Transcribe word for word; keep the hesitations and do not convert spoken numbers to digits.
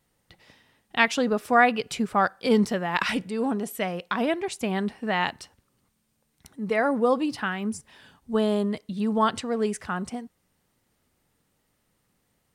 Actually, before I get too far into that, I do want to say I understand that there will be times when you want to release content